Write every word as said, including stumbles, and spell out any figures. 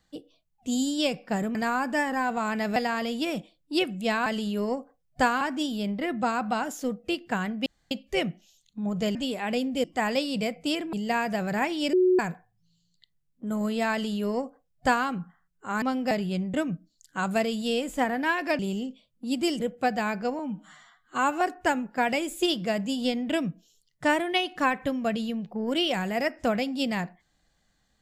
தீய கருமாதாரவானவளாலேயே இவ்வியாலியோ தாதி என்று பாபா சுட்டி காண்பித்து முதலி அடைந்து தலையிட தீர்மில்லாதவராய் இருந்தார். நோயாளியோ தாம் ஆமங்கர் என்றும் அவரையே சரணாகலில் இதில் இருப்பதாகவும் அவர் தம் கடைசி கதி என்றும் கருணை காட்டும்படியும் கூறி அலறத் தொடங்கினார்.